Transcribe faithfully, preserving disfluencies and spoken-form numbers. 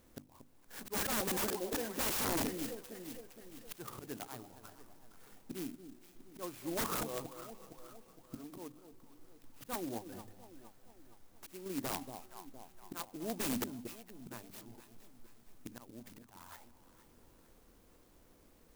若让我们能够再看你，是何等的爱我们！你要如何能够让我们经历到那无比的满足，那无比的爱？